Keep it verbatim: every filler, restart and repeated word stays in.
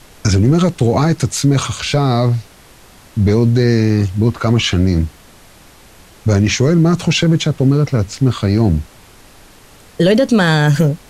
אז אני אומר, את רואה את עצמך עכשיו בעוד, בעוד כמה שנים. ואני שואל, מה את חושבת שאת אומרת לעצמך היום? לא יודעת מה,